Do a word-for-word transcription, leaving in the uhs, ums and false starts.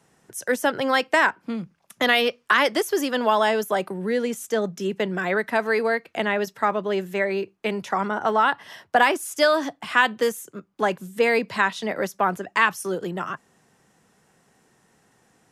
or something like that. Hmm. And I, I, this was even while I was like really still deep in my recovery work, and I was probably very in trauma a lot, but I still had this like very passionate response of absolutely not.